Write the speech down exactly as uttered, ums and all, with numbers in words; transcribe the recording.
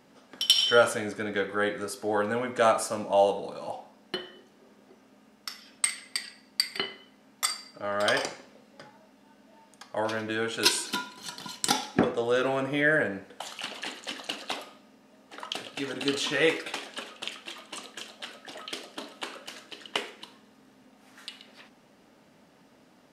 Dressing is going to go great with this board. And then we've got some olive oil. Alright. All we're going to do is just put the lid on here and give it a good shake.